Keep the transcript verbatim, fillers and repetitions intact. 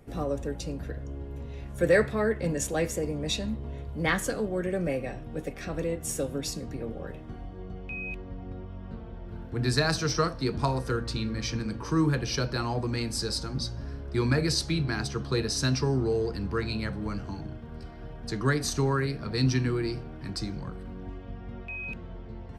Apollo thirteen crew. For their part in this life-saving mission, NASA awarded Omega with the coveted Silver Snoopy Award. When disaster struck the Apollo thirteen mission and the crew had to shut down all the main systems, the Omega Speedmaster played a central role in bringing everyone home. It's a great story of ingenuity and teamwork.